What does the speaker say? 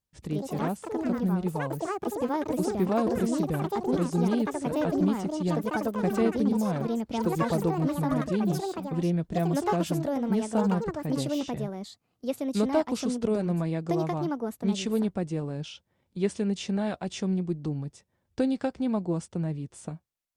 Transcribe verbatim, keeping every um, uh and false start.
В третий раз, как намеревалась. Успеваю про себя. Разумеется, отметить я, хотя я понимаю, что для подобных наблюдений время, прямо скажем, не самое подходящее. Но так уж устроена моя голова, ничего не поделаешь. Если начинаю о чем-нибудь думать, то никак не могу остановиться.